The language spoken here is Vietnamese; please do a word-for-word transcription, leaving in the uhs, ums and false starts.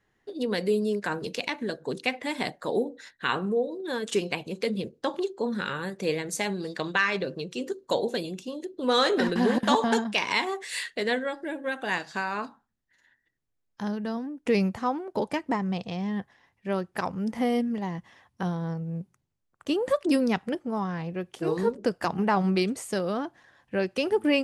Nhưng mà tuy nhiên còn những cái áp lực của các thế hệ cũ, họ muốn uh, truyền đạt những kinh nghiệm tốt nhất của họ, thì làm sao mà mình combine được những kiến thức cũ và những kiến thức mới mà mình muốn tốt tất cả, thì nó rất rất rất là khó. Ừ đúng, truyền thống của các bà mẹ rồi cộng thêm là ờ, kiến thức du nhập nước ngoài, rồi kiến thức Đúng. từ cộng đồng bỉm sữa, rồi kiến thức riêng